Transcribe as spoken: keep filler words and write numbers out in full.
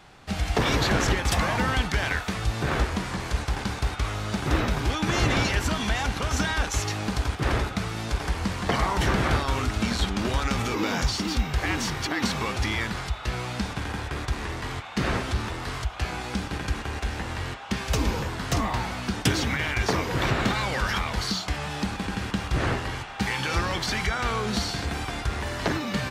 He just gets better and better. Lumini is a man possessed. Pound for pound, he's one of the best. That's textbook, Ian. This man is a powerhouse. Into the ropes he goes.